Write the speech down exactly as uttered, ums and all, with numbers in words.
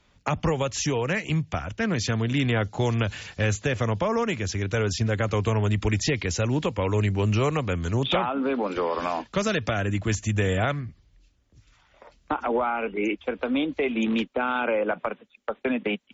approvazione in parte. Noi siamo in linea con eh, Stefano Paoloni, che è segretario del Sindacato Autonomo di Polizia, che saluto. Paoloni, buongiorno, benvenuto. Salve, buongiorno. Cosa le pare di quest'idea? Ah, guardi, certamente limitare la partecipazione dei